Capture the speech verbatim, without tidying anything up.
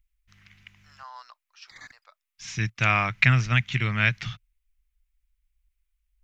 Non, non, je connais pas. C'est à quinze vingt kilomètres.